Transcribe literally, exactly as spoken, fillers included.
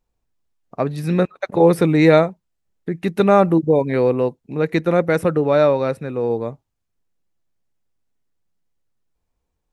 अब जिसमें मैंने कोर्स लिया, फिर कितना डूबे होंगे वो लोग, मतलब कितना पैसा डुबाया होगा इसने लोगों का।